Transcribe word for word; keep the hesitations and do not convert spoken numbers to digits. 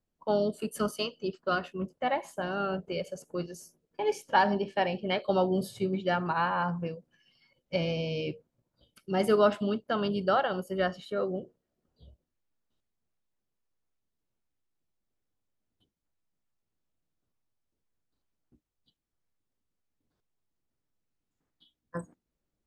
com ficção científica. Eu acho muito interessante essas coisas que eles trazem diferente, né? Como alguns filmes da Marvel. É, mas eu gosto muito também de Dorama. Você já assistiu algum?